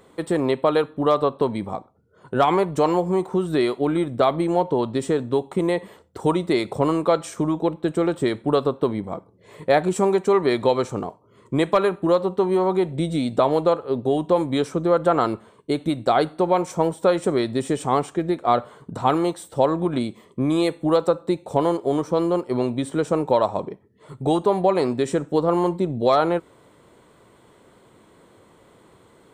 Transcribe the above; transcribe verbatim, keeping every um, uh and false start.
হয়েছে নেপালের পুরাতত্ত্ব বিভাগ। রামের জন্মভূমি খুঁজতে অলির দাবি মতো দেশের দক্ষিণে থরিতে খনন কাজ শুরু করতে চলেছে পুরাতত্ত্ব বিভাগ। একই সঙ্গে চলবে গবেষণাও। নেপালের পুরাতত্ত্ব বিভাগের ডিজি দামোদর গৌতম বৃহস্পতিবার জানান, একটি দায়িত্ববান সংস্থা হিসেবে দেশের সাংস্কৃতিক আর ধার্মিক স্থলগুলি নিয়ে পুরাতাত্ত্বিক খনন, অনুসন্ধান এবং বিশ্লেষণ করা হবে। গৌতম বলেন, দেশের প্রধানমন্ত্রীর বয়ানের